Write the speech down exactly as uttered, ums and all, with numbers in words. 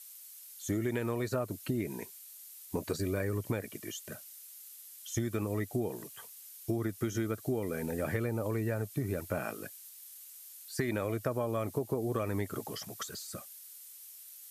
Syyllinen oli saatu kiinni, mutta sillä ei ollut merkitystä. Syytön oli kuollut. Uhrit pysyivät kuolleina ja Helena oli jäänyt tyhjän päälle. Siinä oli tavallaan koko urani mikrokosmuksessa.